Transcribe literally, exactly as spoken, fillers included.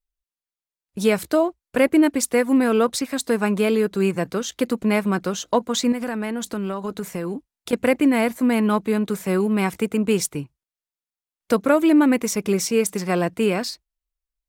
Γι' αυτό, πρέπει να πιστεύουμε ολόψυχα στο Ευαγγέλιο του ύδατος και του πνεύματος όπως είναι γραμμένο στον Λόγο του Θεού, και πρέπει να έρθουμε ενώπιον του Θεού με αυτή την πίστη. Το πρόβλημα με τις εκκλησίες της Γαλατίας